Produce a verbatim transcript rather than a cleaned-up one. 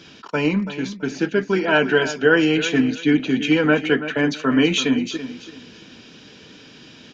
claim to specifically address variations due to geometric transformations